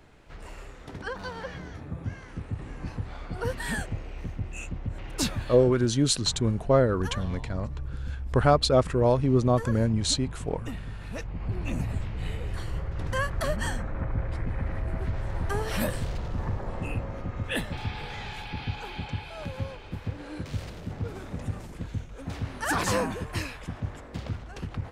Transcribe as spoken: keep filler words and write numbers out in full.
Oh, it is useless to inquire, returned the Count. Perhaps, after all, he was not the man you seek for.